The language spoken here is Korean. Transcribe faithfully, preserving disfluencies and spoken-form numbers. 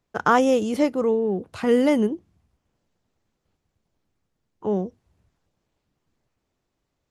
아예 이 색으로 달래는? 어.